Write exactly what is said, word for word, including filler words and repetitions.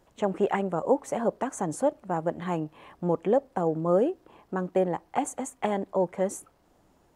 trong khi Anh và Úc sẽ hợp tác sản xuất và vận hành một lớp tàu mới mang tên là ét ét en AUKUS.